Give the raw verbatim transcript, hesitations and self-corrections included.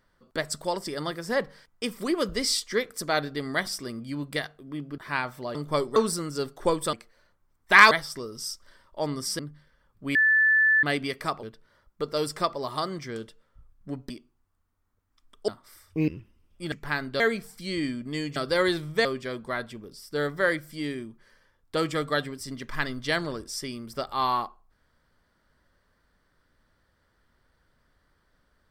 better quality. And like I said, if we were this strict about it in wrestling, you would get, we would have like, unquote, thousands of quote unquote thousand wrestlers on the scene. We maybe a couple, but those couple of hundred would be enough. Mm. You know, Pando, very few new, you know, there is very dojo graduates. There are very few dojo graduates in Japan in general, it seems, that are